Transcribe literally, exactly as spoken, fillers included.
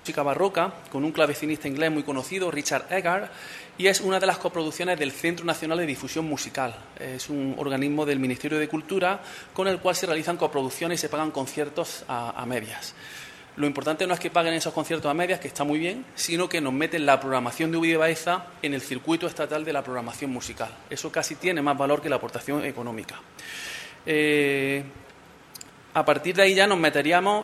música barroca con un clavecinista inglés muy conocido, Richard Egarr, y es una de las coproducciones del Centro Nacional de Difusión Musical. Es un organismo del Ministerio de Cultura con el cual se realizan coproducciones y se pagan conciertos a, a medias. Lo importante no es que paguen esos conciertos a medias, que está muy bien, sino que nos meten la programación de U B I Baeza en el circuito estatal de la programación musical. Eso casi tiene más valor que la aportación económica. Eh, a partir de ahí ya nos meteríamos